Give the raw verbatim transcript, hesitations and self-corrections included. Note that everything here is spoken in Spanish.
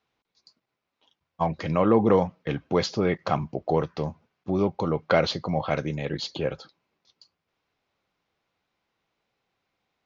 Aunque no logró el puesto de campocorto, pudo colocarse como jardinero izquierdo.